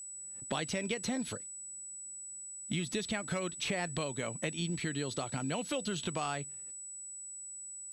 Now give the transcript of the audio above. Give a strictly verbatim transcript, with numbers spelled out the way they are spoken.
Buy ten, get ten free. Use discount code CHADBOGO at Eden Pure Deals dot com. No filters to buy.